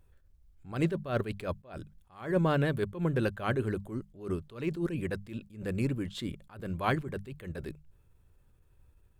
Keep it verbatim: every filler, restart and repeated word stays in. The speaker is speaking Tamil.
மனிதப் பார்வைக்கு அப்பால், ஆழமான வெப்பமண்டல காடுகளுக்குள் ஒரு தொலைதூர இடத்தில் இந்த நீர்வீழ்ச்சி அதன் வாழ்விடத்தைக் கண்டது.